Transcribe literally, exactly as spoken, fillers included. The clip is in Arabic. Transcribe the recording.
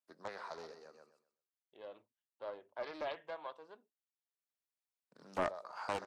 في دماغي حاليا يلا. يلا طيب، هل اللعيب ده معتزل؟ لا حالي.